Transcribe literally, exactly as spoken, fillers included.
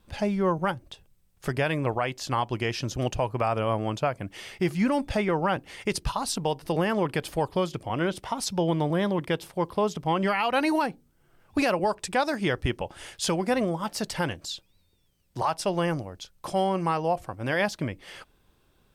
pay your rent, forgetting the rights and obligations, and we'll talk about it in one second. If you don't pay your rent, it's possible that the landlord gets foreclosed upon, and it's possible when the landlord gets foreclosed upon, you're out anyway. We got to work together here, people. So we're getting lots of tenants, lots of landlords calling my law firm, and they're asking me,